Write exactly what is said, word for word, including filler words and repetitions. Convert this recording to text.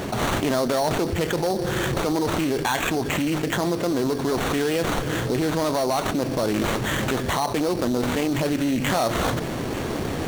You know, they're also pickable. Someone will see the actual keys that come with them. They look real serious. Well, here's one of our locksmith buddies just popping open those same heavy-duty cuffs